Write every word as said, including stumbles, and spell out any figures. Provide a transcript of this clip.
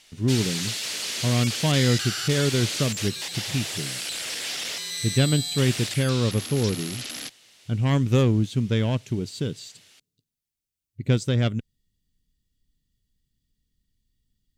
ruling, are on fire to tear their subjects to pieces. They demonstrate the terror of authority and harm those whom they ought to assist, because they have no